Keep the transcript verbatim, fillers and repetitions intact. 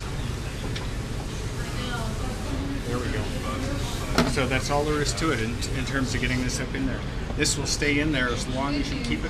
There we go. So that's all there is to it in, in terms of getting this up in there. This will stay in there as long as you keep it